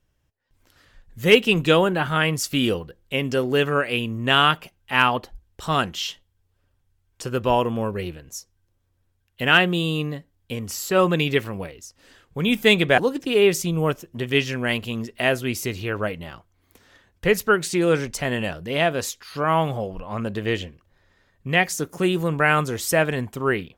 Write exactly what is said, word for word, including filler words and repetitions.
They can go into Heinz Field and deliver a knockout punch to the Baltimore Ravens. And I mean in so many different ways. When you think about it, look at the A F C North division rankings as we sit here right now. Pittsburgh Steelers are ten and oh. They have a stronghold on the division. Next, the Cleveland Browns are seven and three.